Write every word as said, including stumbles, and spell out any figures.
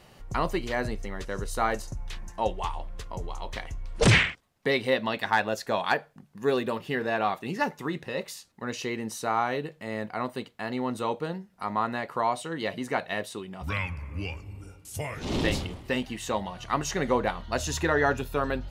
I don't think he has anything right there besides... Oh, wow. Oh, wow. Okay. Big hit, Micah Hyde. Let's go. I really don't hear that often. He's got three picks. We're going to shade inside, and I don't think anyone's open. I'm on that crosser. Yeah, he's got absolutely nothing. Round one. Fight. Thank you. Thank you so much. I'm just going to go down. Let's just get our yards with Thurman.